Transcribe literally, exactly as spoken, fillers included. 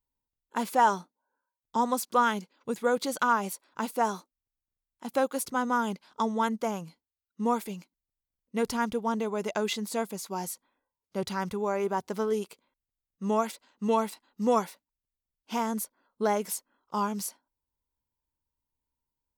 I fell. Almost blind, with Roach's eyes, I fell. I focused my mind on one thing, morphing. No time to wonder where the ocean surface was. No time to worry about the Valik. Morph, morph, morph. Hands, legs, arms.